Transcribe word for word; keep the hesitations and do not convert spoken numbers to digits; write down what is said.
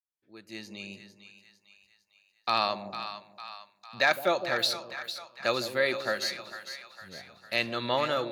with Disney, um, that felt personal. That was very personal. And Nimona